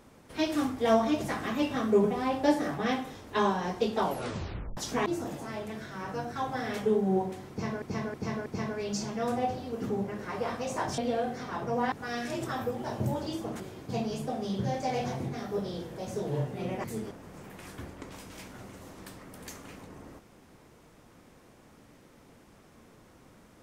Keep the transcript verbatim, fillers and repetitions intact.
ให้ความเราให้สามารถให้ความรู้ได้ก็สามารถติดต่อใครที่สนใจนะคะก็เข้ามาดูทางทางทางทางเรน Channel ได้ที่ YouTube นะคะอยากให้สับเยอะค่ะเพราะว่ามาให้ความรู้กับผู้ที่สนเทนนิสตรงนี้เพื่อจะได้พัฒนาตัวเองไปสู่ในระดับที่